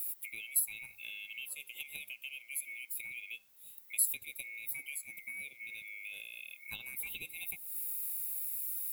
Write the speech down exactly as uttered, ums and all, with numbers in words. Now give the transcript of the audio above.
اصلا الملوخيه كمان هي تعتبر جزء من اكثر الوجبات، بس فكره ان في جزء كبير من من الفحيلات هنا